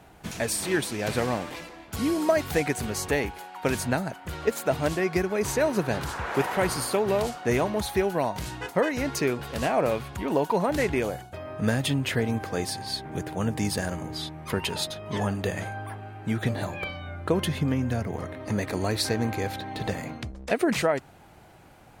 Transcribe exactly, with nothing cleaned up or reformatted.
as seriously as our own. You might think it's a mistake, but it's not. It's the Hyundai Getaway Sales Event. With prices so low, they almost feel wrong. Hurry into and out of your local Hyundai dealer. Imagine trading places with one of these animals for just one day. You can help. Go to humane dot org and make a life-saving gift today. Ever try